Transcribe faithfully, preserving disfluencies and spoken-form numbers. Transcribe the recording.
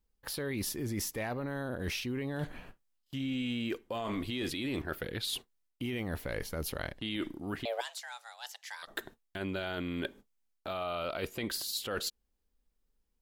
her? He's, is he stabbing her or shooting her? He um he is eating her face. Eating her face, that's right. He, he, he runs her over with a truck. And then uh, I think starts